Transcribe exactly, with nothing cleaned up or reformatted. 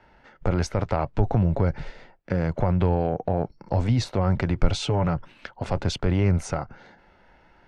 per le startup, o comunque eh, quando ho, ho visto anche di persona, ho fatto esperienza